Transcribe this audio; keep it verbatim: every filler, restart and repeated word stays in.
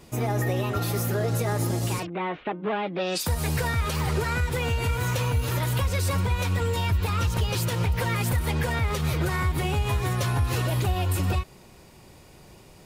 Звезды я не чувствую десны, когда с тобой бишь. Что такое love it? Расскажешь об этом мне в тачке. Что такое, что такое love it? Я клею тебя.